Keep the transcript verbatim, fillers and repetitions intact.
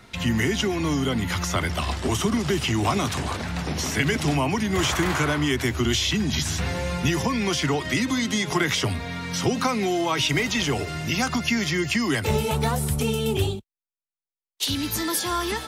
偽名状の裏に隠された恐るべき罠とは。攻めと守りの視点から見えてくる真実。日本の城 ディーブイディー コレクション。創刊号は姫路城にひゃくきゅうじゅうきゅうえん。秘密の醤油